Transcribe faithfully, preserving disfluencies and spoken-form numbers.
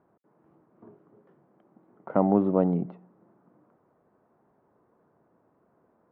Кому звонить?